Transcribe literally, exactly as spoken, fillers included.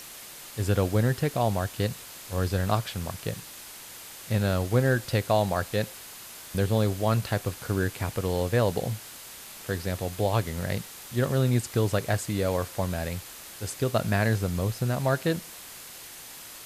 Is it a winner-take-all market or is it an auction market? In a winner-take-all market, there's only one type of career capital available. For example, blogging, right? You don't really need skills like S E O or formatting. The skill that matters the most in that market